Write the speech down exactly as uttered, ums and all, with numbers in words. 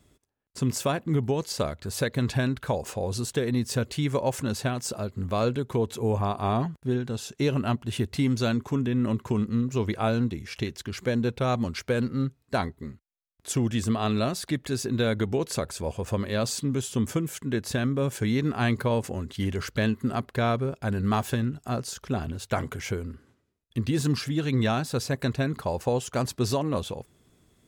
Zum zweiten Geburtstag des Secondhand-Kaufhauses der Initiative Offenes Herz Altenwalde, kurz O H A, will das ehrenamtliche Team seinen Kundinnen und Kunden sowie allen, die stets gespendet haben und spenden, danken. Zu diesem Anlass gibt es in der Geburtstagswoche vom ersten bis zum fünften Dezember für jeden Einkauf und jede Spendenabgabe einen Muffin als kleines Dankeschön. In diesem schwierigen Jahr ist das Secondhand-Kaufhaus ganz besonders oft.